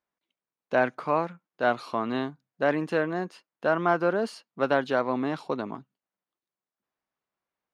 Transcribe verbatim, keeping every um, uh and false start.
در کار، در خانه، در اینترنت، در مدارس و در جوامع خودمان.